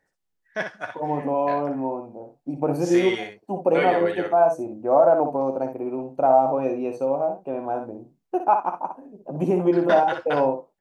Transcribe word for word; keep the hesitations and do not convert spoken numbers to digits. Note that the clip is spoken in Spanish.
Como todo el mundo. Y por eso te digo que es Sí, oye, supremamente mayor. fácil. Yo ahora no puedo transcribir un trabajo de diez hojas que me manden. diez minutos antes o